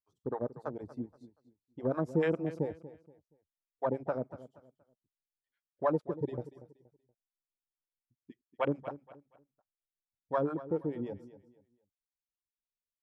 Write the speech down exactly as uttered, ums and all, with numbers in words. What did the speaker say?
pero gatos agresivos. Y van a ser, no sé, cuarenta gatos. ¿Cuáles preferirías? cuarenta. ¿Cuál preferirías?